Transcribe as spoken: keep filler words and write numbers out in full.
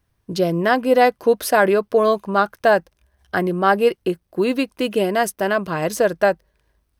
जेन्ना गिरायक खूब साडयो पळोवंक मागतात आनी मागीर एक्कूय विकती घेनासतना भायर सरतात,